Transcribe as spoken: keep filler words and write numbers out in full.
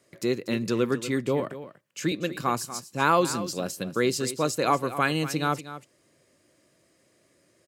and delivered to your door. Treatment costs thousands less than braces, plus they offer financing options.